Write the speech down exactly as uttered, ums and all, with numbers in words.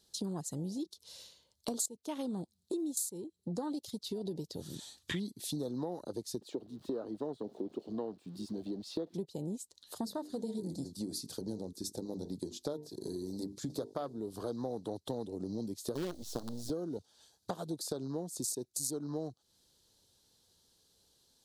à sa musique, elle s'est carrément immiscée dans l'écriture de Beethoven. Puis, finalement, avec cette surdité arrivant, donc au tournant du dix-neuvième siècle, le pianiste François-Frédéric Guy, il dit aussi très bien dans le testament d'Ali Gunstadt, euh, il n'est plus capable vraiment d'entendre le monde extérieur, il s'en isole. Paradoxalement, c'est cet isolement